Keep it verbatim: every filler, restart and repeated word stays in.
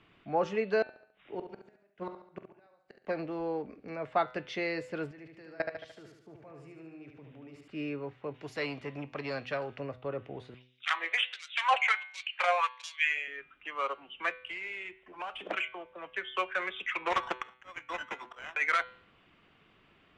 Може ли да отнесем това до голяма степен до факта, че се разделихте заедно с офанзивни футболисти в последните дни преди началото на втория полусезон? Ами вижте, не съм аз човек, който трябва да прави такива равносметки. Матчът срещу Локомотив София, мисля, че отборът се представи доста добре. Играх